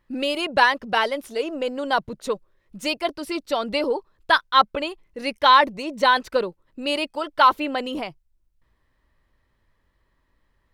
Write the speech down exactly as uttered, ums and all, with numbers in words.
ਮੇਰੇ bank balance ਲਈ ਮੈਨੂੰ ਨਾ ਪੁੱਛੋ। ਜੇਕਰ ਤੁਸੀਂ ਚਾਹੁੰਦੇ ਹੋ ਤਾਂ ਆਪਣੇ ਰਿਕਾਰਡ ਦੀ ਜਾਂਚ ਕਰੋ। ਮੇਰੇ ਕੋਲ ਕਾਫ਼ੀ ਮਨੀ ਹੈ।